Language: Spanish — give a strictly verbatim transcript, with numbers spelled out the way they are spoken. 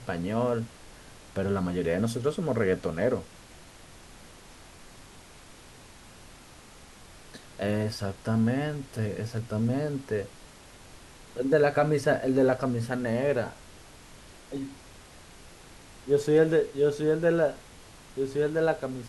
español, pero la mayoría de nosotros somos reggaetoneros. Exactamente, exactamente. El de la camisa, el de la camisa negra. Yo soy el de, yo soy el de la, yo soy el de la camisa.